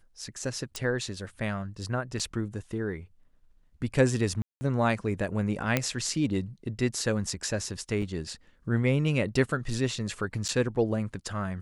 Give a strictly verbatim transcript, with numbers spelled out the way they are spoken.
successive terraces are found does not disprove the theory, because it is more than likely that when the ice receded, it did so in successive stages, remaining at different positions for a considerable length of time.